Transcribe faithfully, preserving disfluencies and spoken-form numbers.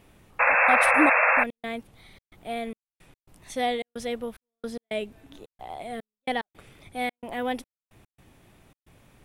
March twenty-ninth, and said it was April Fool's Day, uh, get up. And I went to